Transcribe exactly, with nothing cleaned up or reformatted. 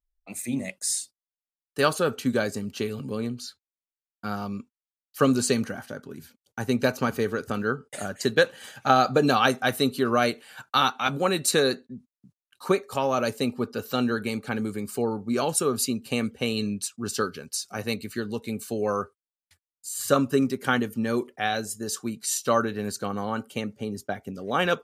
on Phoenix. They also have two guys named Jalen Williams um, from the same draft, I believe. I think that's my favorite Thunder uh, tidbit. Uh, but no, I, I think you're right. Uh, I wanted to quick call out, I think, with the Thunder game kind of moving forward. We also have seen Cam Payne's resurgence. I think if you're looking for something to kind of note as this week started and has gone on, Cam Payne is back in the lineup.